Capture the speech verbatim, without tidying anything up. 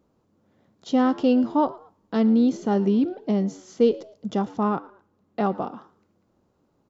Chia Keng Hock Aini Salim and Syed Jaafar Albar